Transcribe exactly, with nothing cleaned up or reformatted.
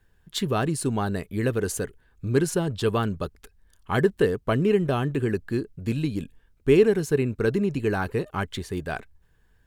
ஆட்சி வாரிசுமான இளவரசர் மிர்சா ஜவான் பக்த் அடுத்த பன்னிரண்டு ஆண்டுகளுக்கு தில்லியில் பேரரசரின் பிரதிநிதிகளாக ஆட்சி செய்தார்.